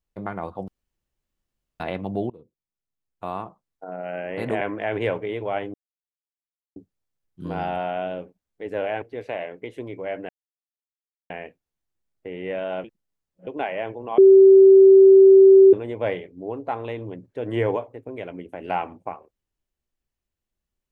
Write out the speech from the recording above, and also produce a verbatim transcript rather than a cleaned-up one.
em ban đầu không là em mong muốn được đó. À, Thế đúng. em em hiểu cái ý của anh, Ừ. mà bây giờ em chia sẻ cái suy nghĩ của em này, này. Thì ờ, lúc nãy em cũng nói nó như vậy, muốn tăng lên mình cho nhiều á thì có nghĩa là mình phải làm khoảng